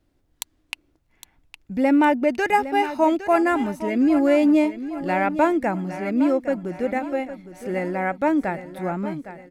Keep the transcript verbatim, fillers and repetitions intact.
Blema gbedoɖaƒe xɔ ŋkɔ na moslemiwoe nye Larabanga moslemiwo ƒe gbedoɖaƒe si le Larabanga dua me.